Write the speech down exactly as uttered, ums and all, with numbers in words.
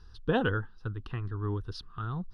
"It's better," said the Kangaroo with a smile.